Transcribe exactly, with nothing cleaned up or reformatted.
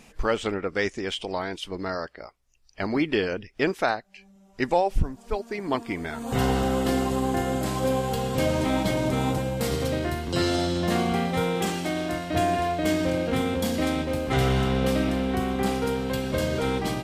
president of Atheist Alliance of America. And we did, in fact, evolve from filthy monkey men.